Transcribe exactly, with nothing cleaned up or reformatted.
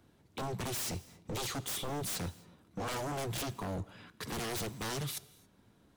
impresi východ slunce, malou neď řekou, která za pár